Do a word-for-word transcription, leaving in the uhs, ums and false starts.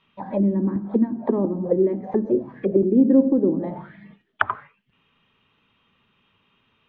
e nella macchina trovano dell'ecstasy e dell'idrocodone.